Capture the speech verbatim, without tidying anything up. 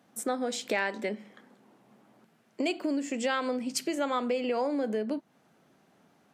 Hoş geldin. Ne konuşacağımın hiçbir zaman belli olmadığı bu